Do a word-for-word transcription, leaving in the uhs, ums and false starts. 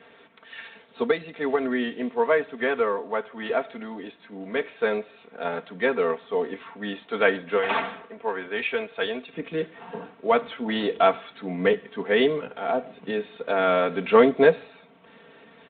So basically, when we improvise together, what we have to do is to make sense uh, together. So if we study joint improvisation scientifically, what we have to make to aim at is uh, the jointness